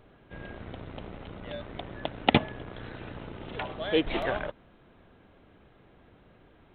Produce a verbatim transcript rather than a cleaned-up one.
Yeah. Hate you guys.